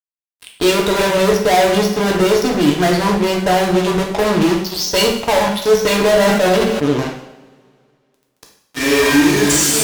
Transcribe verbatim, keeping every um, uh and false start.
Eu estou gravando esse áudio em cima desse vídeo, mas não vi então um vídeo do convite, sem cortes, sem gravação nenhuma.